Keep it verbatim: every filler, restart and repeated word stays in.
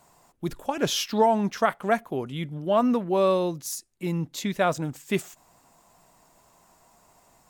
with quite a strong track record. You'd won the Worlds in two thousand fifteen.